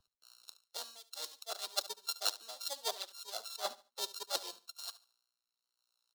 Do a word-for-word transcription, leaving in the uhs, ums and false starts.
En mecánica relativística no se había negociado con equivalente.